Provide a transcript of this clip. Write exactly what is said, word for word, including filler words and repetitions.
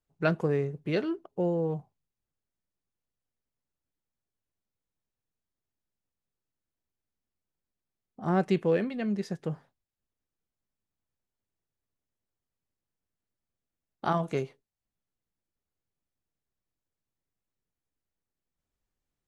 ¿Blanco de piel o...? Ah, tipo Eminem, dices tú. Ah, ok.